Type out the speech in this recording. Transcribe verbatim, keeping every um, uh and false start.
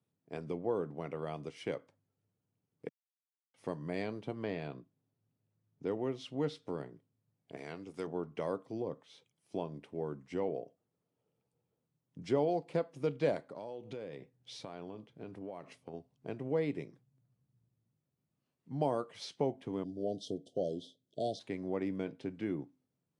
and the word went around the ship. It from man to man. There was whispering, and there were dark looks flung toward Joel. Joel kept the deck all day, silent and watchful, and waiting. Mark spoke to him once or twice, asking what he meant to do,